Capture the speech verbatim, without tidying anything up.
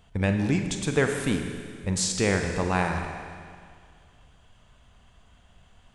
The men leaped to their feet and stared at the lad.